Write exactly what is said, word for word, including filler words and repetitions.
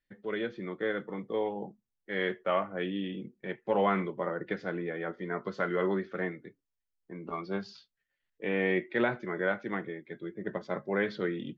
por ella, sino que de pronto eh, estabas ahí eh, probando para ver qué salía y al final pues salió algo diferente. Entonces, eh, qué lástima, qué lástima que, que tuviste que pasar por eso y